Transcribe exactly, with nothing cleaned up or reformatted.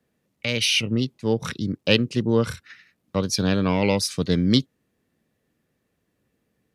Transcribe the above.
Escher-Mittwoch im Entlebuch, traditionellen Anlass von der Mitte